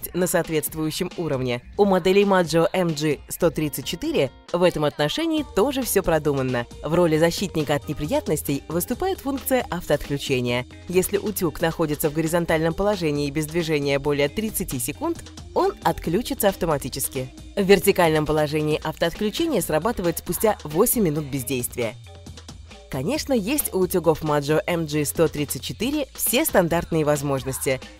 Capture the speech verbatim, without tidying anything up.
на соответствующем уровне. У моделей Maggio эм джи сто тридцать четыре в этом отношении тоже все продумано. В роли защитника от неприятностей выступает функция автоотключения. Если утюг находится в горизонтальном положении без движения более тридцати секунд, он отключится автоматически. В вертикальном положении автоотключение срабатывает спустя восемь минут бездействия. Конечно, есть у утюгов Maggio эм джи сто тридцать четыре все стандартные возможности.